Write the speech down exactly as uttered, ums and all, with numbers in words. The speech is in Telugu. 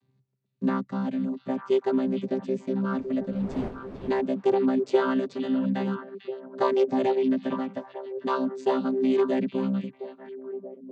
నా కారును ప్రత్యేకమైనదిగా చేసే మార్పుల గురించి నా దగ్గర మంచి ఆలోచనలు ఉన్నాయి, కానీ ధర విన్న తర్వాత నా ఉత్సాహం నీరుగారిపోయింది.